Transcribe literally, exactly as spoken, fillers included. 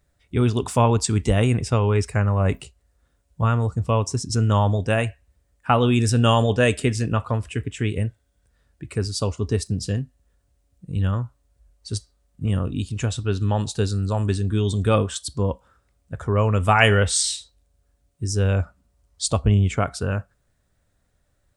You always look forward to a day, and it's always kind of like, why am I looking forward to this? It's a normal day. Halloween is a normal day. Kids didn't knock on for trick-or-treating because of social distancing. You know, it's just, you know, you can dress up as monsters and zombies and ghouls and ghosts, but a coronavirus is uh, stopping you in your tracks there.